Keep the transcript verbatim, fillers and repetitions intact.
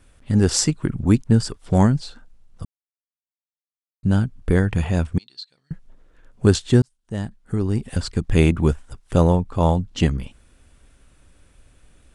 And the secret weakness of Florence, the not bear to have me discover, was just that early escapade with the fellow called Jimmy.